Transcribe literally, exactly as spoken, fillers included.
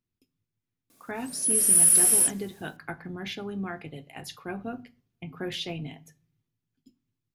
Crafts using a double-ended hook are commercially marketed as Crowhook and Crochet Knit.